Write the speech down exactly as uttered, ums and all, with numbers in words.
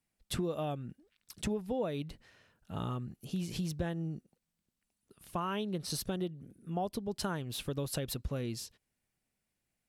to um to avoid. Um, he's he's been fined and suspended multiple times for those types of plays.